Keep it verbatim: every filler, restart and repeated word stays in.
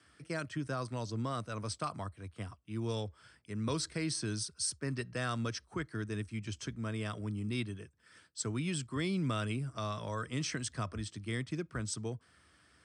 take out two thousand dollars a month out of a stock market account. You will, in most cases, spend it down much quicker than if you just took money out when you needed it. So we use green money uh, or insurance companies to guarantee the principal.